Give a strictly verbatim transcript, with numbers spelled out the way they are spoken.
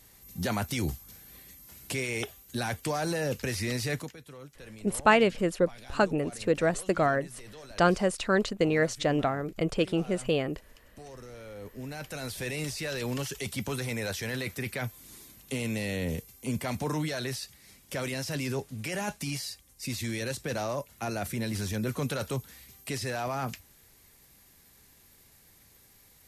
llamativo que la actual presidencia de Ecopetrol terminó. In spite of his repugnance to address the guards, Dantes turned to the nearest gendarme and, taking his hand, una transferencia de unos equipos de generación eléctrica en, eh, en Campos Rubiales que habrían salido gratis si se hubiera esperado a la finalización del contrato que se daba